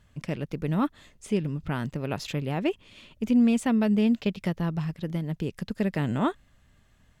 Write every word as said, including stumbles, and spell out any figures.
කරලා තිබෙනවා සියලුම ප්‍රාන්තවල ඕස්ට්‍රේලියාවේ. ඉතින් මේ සම්බන්ධයෙන් කෙටි කතා බහකට දැන් අපි එකතු කරගන්නවා.